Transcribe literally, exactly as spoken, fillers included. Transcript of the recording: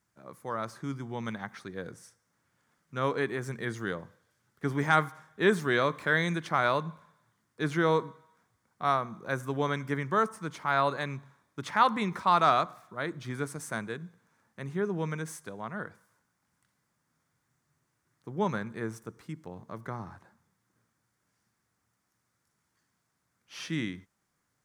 uh, for us who the woman actually is. No, it isn't Israel. Because we have Israel carrying the child, Israel um, as the woman giving birth to the child, and the child being caught up, right? Jesus ascended, and here the woman is still on earth. The woman is the people of God. She